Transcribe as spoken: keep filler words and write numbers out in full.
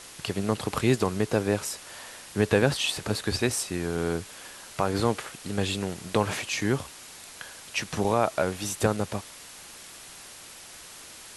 qui avait une entreprise dans le métaverse. Le métaverse, tu sais pas ce que c'est, c'est euh, par exemple, imaginons dans le futur, tu pourras euh, visiter un appart.